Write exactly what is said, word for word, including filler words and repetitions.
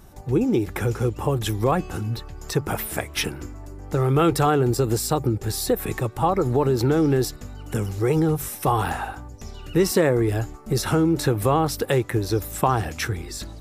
We need cocoa pods ripened to perfection. The remote islands of the southern Pacific are part of what is known as the Ring of Fire. This area is home to vast acres of fire trees,